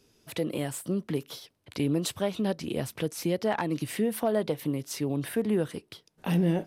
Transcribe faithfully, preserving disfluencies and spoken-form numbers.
auf den ersten Blick. Dementsprechend hat die Erstplatzierte eine gefühlvolle Definition für Lyrik. Eine